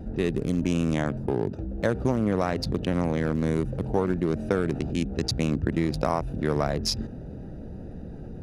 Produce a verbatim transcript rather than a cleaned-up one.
in being air-cooled. Air cooling your lights will generally remove a quarter to a third of the heat that's being produced off of your lights.